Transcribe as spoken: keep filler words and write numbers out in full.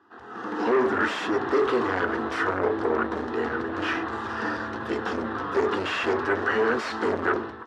Oh, their shit, they can have internal organ damage. They can, they can shit their pants in their